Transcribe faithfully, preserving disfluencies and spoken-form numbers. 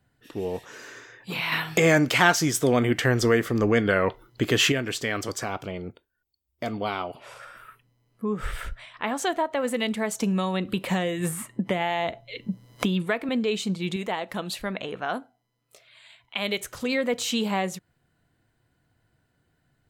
pool. Yeah. And Cassie's the one who turns away from the window because she understands what's happening. And wow. Oof. I also thought that was an interesting moment because that the recommendation to do that comes from Ava. And it's clear that she has